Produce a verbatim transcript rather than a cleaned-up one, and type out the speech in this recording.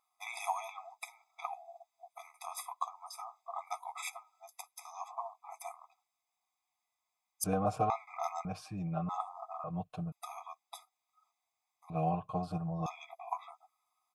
الهواية اللي ممكن لو انت بتفكر مثلا عندك اوبشن ان انت تضيفها هتعمل زي مثلا انا نفسي ان انا انط من الطيارات اللي هو القفز المظلي الحر